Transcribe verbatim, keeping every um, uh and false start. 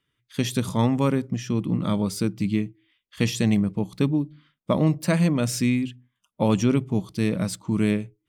خشت خام وارد میشد، اون اواسط دیگه خشت نیمه پخته بود و اون ته مسیر آجر پخته از کوره